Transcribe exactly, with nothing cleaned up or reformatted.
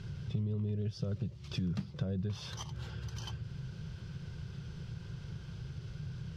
fifteen millimeter socket to tie this.